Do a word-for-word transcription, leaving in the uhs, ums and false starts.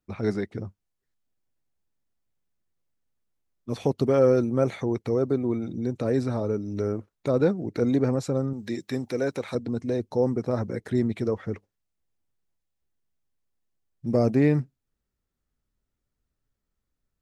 حاجه زي كده. هتحط بقى الملح والتوابل واللي انت عايزها على البتاع ده، وتقلبها مثلا دقيقتين تلاتة لحد ما تلاقي القوام بتاعها بقى كريمي كده وحلو. بعدين